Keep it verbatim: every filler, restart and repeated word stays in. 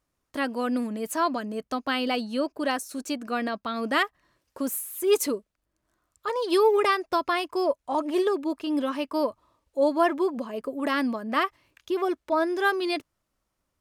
यात्रा गर्नुहुनेछ भन्ने तपाईँलाई यो कुरा सूचित गर्न पाउँदा खुसी छु अनि यो उडान तपाईँको अघिल्लो बुकिङ रहेको ओभरबुक भएको उडानभन्दा केवल पन्ध्र मिनेट